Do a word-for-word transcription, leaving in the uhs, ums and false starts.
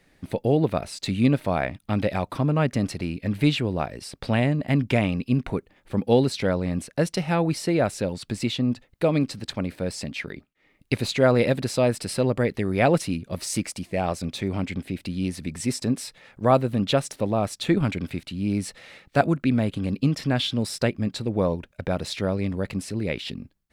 For all of us to unify under our common identity and visualise, plan and gain input from all Australians as to how we see ourselves positioned going to the twenty-first century. If Australia ever decides to celebrate the reality of sixty thousand two hundred fifty years of existence, rather than just the last two hundred fifty years, that would be making an international statement to the world about Australian reconciliation.